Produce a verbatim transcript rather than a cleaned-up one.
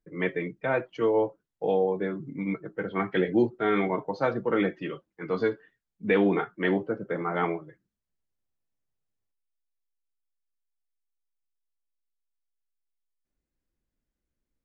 meten cacho o de mm, personas que les gustan o cosas así por el estilo. Entonces, de una, me gusta este tema, hagámosle.